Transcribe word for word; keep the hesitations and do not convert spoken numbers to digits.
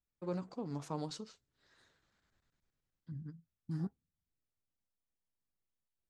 Lo conozco, más famosos. Ujú, ujú.